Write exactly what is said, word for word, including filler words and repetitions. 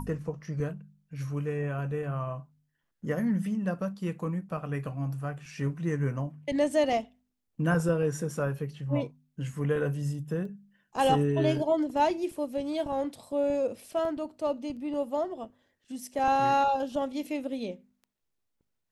C'était le Portugal. Je voulais aller à... Il y a une ville là-bas qui est connue par les grandes vagues. J'ai oublié le nom. Et Nazaré. Nazaré, c'est ça, Oui. effectivement. Je voulais la visiter. Alors, pour les C'est... grandes vagues, il faut venir entre fin d'octobre, début novembre, Oui. jusqu'à janvier-février.